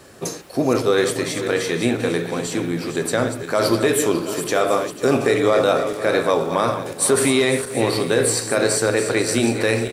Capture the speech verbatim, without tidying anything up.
Cum își dorește și președintele Consiliului Județean ca județul Suceava, în perioada care va urma, să fie un județ care să reprezinte